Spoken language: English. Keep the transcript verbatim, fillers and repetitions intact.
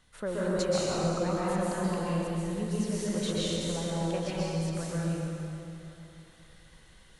For winter shall grass and underneath useless wishes till I get to spring.